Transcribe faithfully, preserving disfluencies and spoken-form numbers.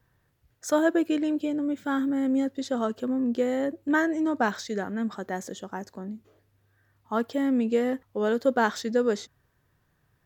صاحب گلیم که اینو میفهمه میاد پیش حاکم و میگه من اینو بخشیدم، نمیخواد دستشو قطع کنی. حاکم میگه قبلا تو بخشیده باشی.